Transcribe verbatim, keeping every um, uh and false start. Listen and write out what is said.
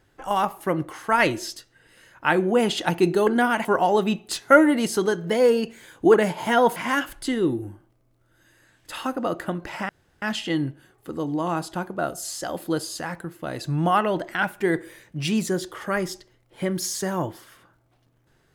off from Christ. I wish I could go not for all of eternity so that they would hell have to. Talk about compassion for the lost. Talk about selfless sacrifice modeled after Jesus Christ himself.